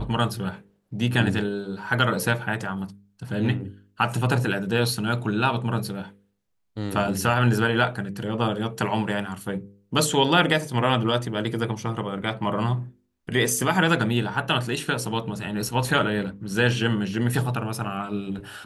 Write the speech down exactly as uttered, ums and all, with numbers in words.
اتمرن سباحه. دي كانت مم. الحاجه الرئيسيه في حياتي عامه، انت فاهمني. مم. حتى فتره الاعداديه والثانويه كلها بتمرن سباحه. مم. فالسباحه بالنسبه لي لا، كانت رياضه رياضه العمر يعني حرفيا. بس والله رجعت اتمرنها دلوقتي بقى لي كده كام شهر بقى رجعت اتمرنها. الري- السباحه رياضه جميله، حتى ما تلاقيش فيها اصابات مثلا، يعني الاصابات فيها قليله مش زي الجيم. الجيم فيه خطر مثلا على